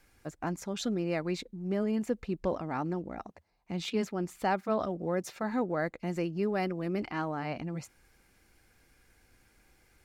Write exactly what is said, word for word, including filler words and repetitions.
On social media, reached millions of people around the world, and she has won several awards for her work as a U N Women Ally and